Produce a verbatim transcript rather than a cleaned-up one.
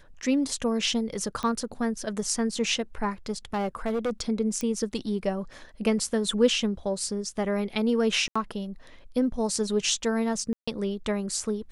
Dream distortion is a consequence of the censorship practiced by accredited tendencies of the ego against those wish impulses that are in any way shocking, impulses which stir in us nightly during sleep.